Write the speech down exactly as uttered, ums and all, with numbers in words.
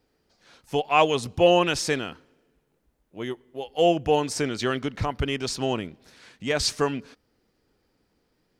For I was born a sinner. We were all born sinners. You're in good company this morning. Yes, from